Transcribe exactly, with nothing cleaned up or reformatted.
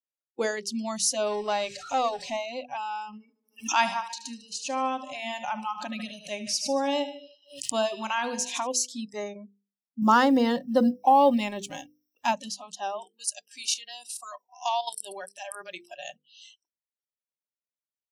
where it's more so like, oh, okay, um, I have to do this job and I'm not going to get a thanks for it. But when I was housekeeping, my man, the all management at this hotel was appreciative for all of the work that everybody put in.